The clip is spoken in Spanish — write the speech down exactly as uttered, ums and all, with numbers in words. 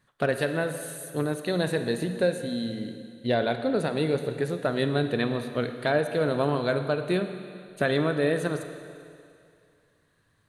Para echar unas, unas, ¿qué? Unas cervecitas y, y hablar con los amigos, porque eso también mantenemos. Por- Cada vez que bueno, vamos a jugar un partido, salimos de eso, nos